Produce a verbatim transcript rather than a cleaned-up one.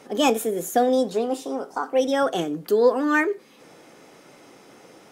Again, this is the Sony Dream Machine with clock radio and dual alarm.